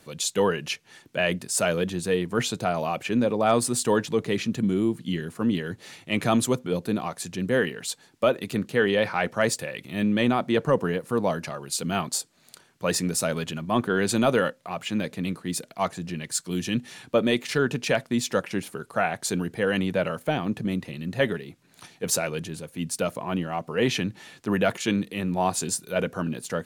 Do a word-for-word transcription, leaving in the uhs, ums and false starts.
storage. Bagged silage is a versatile option that allows the storage location to move year from year and comes with built-in oxygen barriers, but it can carry a high price tag and may not be appropriate for large harvest amounts. Placing the silage in a bunker is another option that can increase oxygen exclusion, but make sure to check these structures for cracks and repair any that are found to maintain integrity. If silage is a feedstuff on your operation, the reduction in losses that a permanent structure